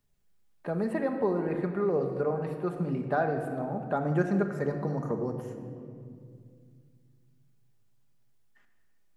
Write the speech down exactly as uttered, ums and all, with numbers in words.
También serían, por ejemplo, los drones, estos militares, ¿no? También yo siento que serían como robots.